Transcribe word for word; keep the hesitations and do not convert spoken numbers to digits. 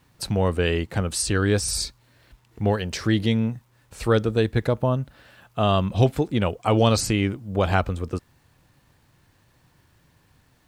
It's more of a kind of serious, more intriguing thread that they pick up on. Um, hopefully, you know, I want to see what happens with this.